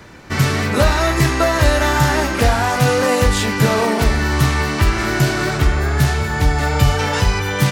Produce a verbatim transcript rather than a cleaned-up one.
Love you, but I gotta let you go.